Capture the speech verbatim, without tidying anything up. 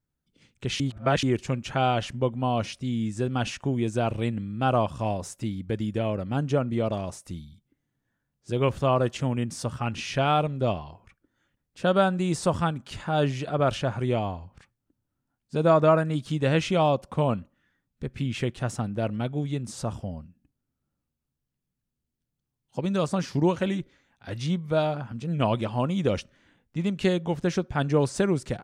که شیک بشیر چون چشم بگماشتی، ز مشکوی زرین مرا خواستی، به دیدار من جان بیاراستی. ز گفتار چونین سخن شرم دار، چه بندی سخن کژ ابر شهریار. ز دادار نیکی دهش یاد کن، به پیش کس اندر مگوی این سخن. خب این داستان شروع خیلی عجیب و همچنین ناگهانی داشت. دیدیم که گفته شد پنجاه و سه روز که